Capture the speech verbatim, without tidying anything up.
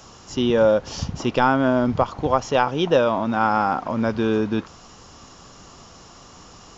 C'est euh, c'est quand même un parcours assez aride. On a, on a de, de